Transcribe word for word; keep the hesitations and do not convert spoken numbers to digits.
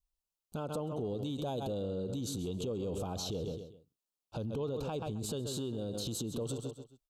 那中国历代的历史研究也有发现，很多的太平盛世呢，其实都是